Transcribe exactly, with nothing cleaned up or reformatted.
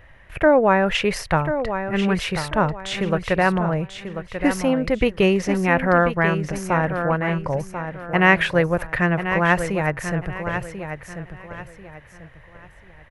After a while she stopped, and when she stopped, she looked at Emily, who seemed to be gazing at her around the side of one ankle, and actually with a kind of glassy-eyed sympathy.